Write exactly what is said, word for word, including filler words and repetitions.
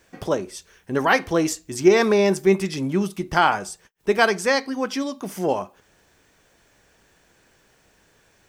place. And the right place is Yeah Man's Vintage and Used Guitars. They got exactly what you're looking for.